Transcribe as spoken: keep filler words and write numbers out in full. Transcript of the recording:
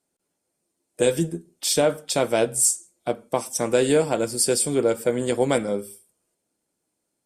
David Chavchavadze appartient d'ailleurs à l'association de la famille Romanov.